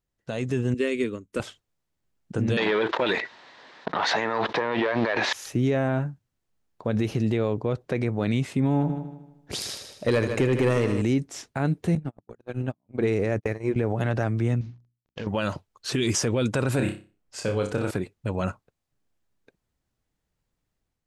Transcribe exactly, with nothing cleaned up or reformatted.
Ahí te tendría que contar. Tendría que Mm, ver cuál es. No sé, a mí me gusta Joan García, como te dije, el Diego Costa, que es buenísimo. El arquero que era del Leeds antes, no me acuerdo el nombre, era terrible, bueno también. Es bueno. Sí, y sé cuál te referí. Sé cuál te referí. Es bueno.